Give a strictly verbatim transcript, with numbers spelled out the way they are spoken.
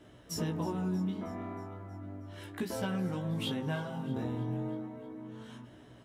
C'est promis que s'allongeait la mer.